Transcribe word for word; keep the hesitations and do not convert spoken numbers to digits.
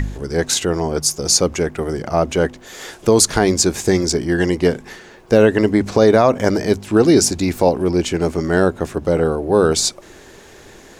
over the external, it's the subject over the object, those kinds of things that you're going to get that are going to be played out, and it really is the default religion of America, for better or worse.